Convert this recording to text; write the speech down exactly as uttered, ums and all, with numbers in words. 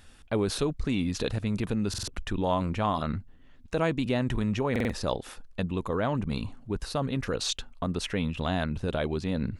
I was so pleased at having given the slip to Long John that I began to enjoy myself and look around me with some interest on the strange land that I was in.